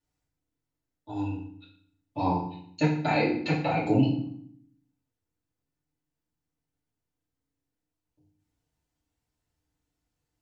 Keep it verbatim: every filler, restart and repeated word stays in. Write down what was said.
Ờ, ờ, chắc tại chắc tại cũng